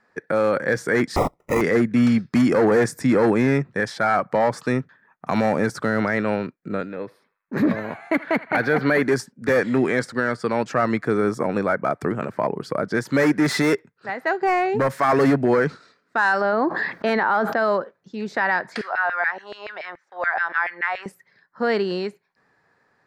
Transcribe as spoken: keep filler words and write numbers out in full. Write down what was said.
uh, S H A A D B O S T O N. That's Shad Boston. I'm on Instagram. I ain't on nothing else. Uh, I just made this that new Instagram, so don't try me because it's only like about three hundred followers. So I just made this shit. That's okay. But follow your boy. Follow. And also, huge shout out to uh, Raheem and for um, our nice hoodies.